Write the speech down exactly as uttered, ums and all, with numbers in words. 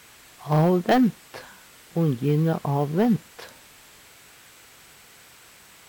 Avvent, ungene, avvent.